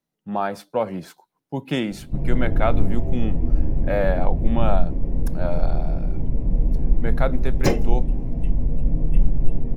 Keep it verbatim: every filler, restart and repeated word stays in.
mais pró-risco. Por que isso? Porque o mercado viu com é, alguma... É, o mercado interpretou